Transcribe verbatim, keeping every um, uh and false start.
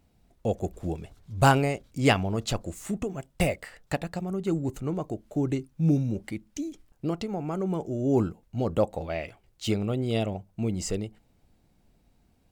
oko kuome. Bang'e yamo nochako futo matek, kata kamano jawuoth nomako kode momoke ti. Notimo mano ma oolo modok oweyo. Chieng' nonyiero monyise ni